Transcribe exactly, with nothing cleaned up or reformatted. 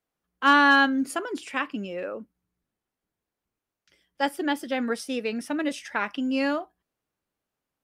Um, someone's tracking you. That's the message I'm receiving. Someone is tracking you.